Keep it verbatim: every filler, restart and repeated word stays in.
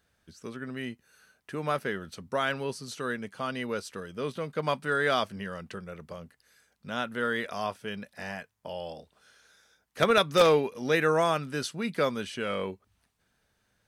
Those are going to be two of my favorites. A Brian Wilson story and a Kanye West story. Those don't come up very often here on Turned Out a Punk. Not very often at all. Coming up, though, later on this week on the show,